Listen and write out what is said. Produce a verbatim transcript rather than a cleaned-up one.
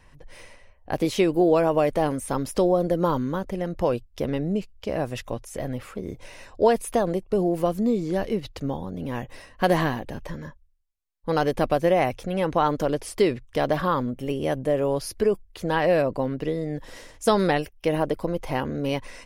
Att i tjugo år ha varit ensamstående mamma till en pojke med mycket överskottsenergi och ett ständigt behov av nya utmaningar hade härdat henne. Hon hade tappat räkningen på antalet stukade handleder och spruckna ögonbryn som Melker hade kommit hem med